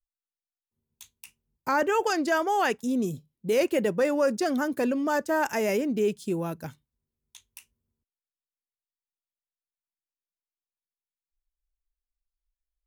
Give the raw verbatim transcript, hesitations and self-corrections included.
Ado Gwanja mawaƙi ne da yake da baiwar jan hankalin mata a yayin da yake waƙa.